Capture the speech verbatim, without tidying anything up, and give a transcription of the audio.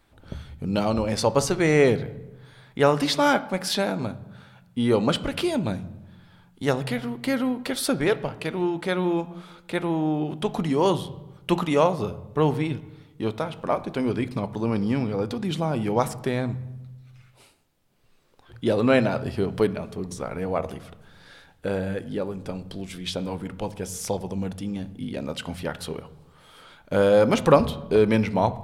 Eu, não, não é só para saber. E ela, diz lá, como é que se chama? E eu, mas para quê, mãe? E ela, quero, quero, quero saber, pá, quero, quero, quero, estou curioso, estou curiosa para ouvir. E eu, estás, pronto, então eu digo, não há problema nenhum. E ela, então diz lá, e eu, Ask T M. E ela, não é nada. E eu, pois não, estou a gozar, é o ar livre. Uh, e ela, então, pelos vistos, anda a ouvir o podcast de Salvador Martinha e anda a desconfiar que sou eu. Uh, mas pronto, uh, menos mal.